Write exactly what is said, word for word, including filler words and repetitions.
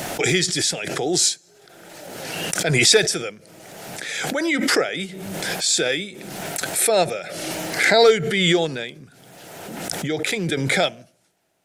were his disciples, and he said to them, "When you pray, say, 'Father, hallowed be your name. Your kingdom come.